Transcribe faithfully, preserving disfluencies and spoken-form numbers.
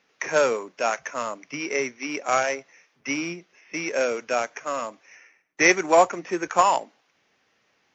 co dot com, D A V I D C O dot com. David, welcome to the call.